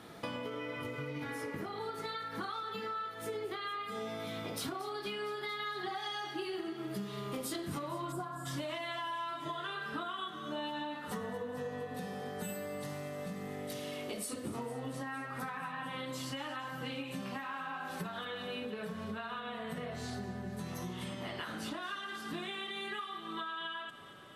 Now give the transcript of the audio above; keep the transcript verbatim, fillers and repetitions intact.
Suppose I cried and said I think I finally learned my lesson, and I'm trying to spend it on my